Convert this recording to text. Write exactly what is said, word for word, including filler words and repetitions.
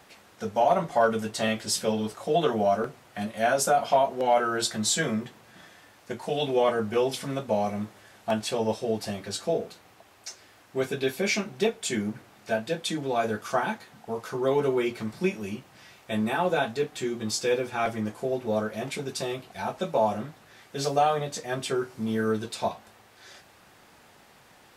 The bottom part of the tank is filled with colder water, and as that hot water is consumed, the cold water builds from the bottom until the whole tank is cold. With a deficient dip tube, that dip tube will either crack or corrode away completely, and now that dip tube, instead of having the cold water enter the tank at the bottom, is allowing it to enter nearer the top.